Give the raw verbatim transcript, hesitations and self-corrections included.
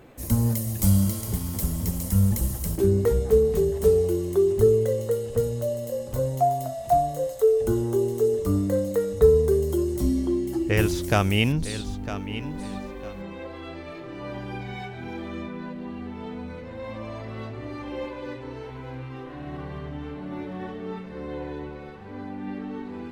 Els camins, els camins,